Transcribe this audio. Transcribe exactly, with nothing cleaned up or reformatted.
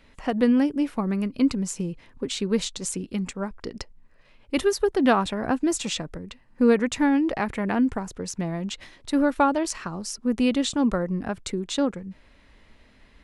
had been lately forming an intimacy which she wished to see interrupted. It was with the daughter of Mister Shepherd, who had returned after an unprosperous marriage to her father's house with the additional burden of two children.